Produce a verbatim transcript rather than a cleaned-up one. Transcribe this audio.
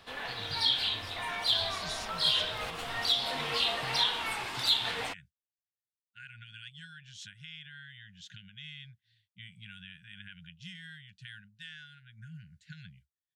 I don't know. They're like, you're just a hater. You're just coming in. You, you know, they, they didn't have a good year. You're tearing them down. I'm like, no, I'm telling you.